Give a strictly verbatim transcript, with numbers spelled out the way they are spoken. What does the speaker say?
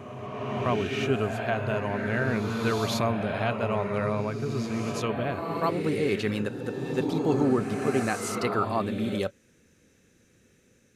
Probably should have had that on there, and there were some that had that on there, and I'm like, this isn't even so bad. Probably age. I mean, the, the, the people who would be putting that sticker on the media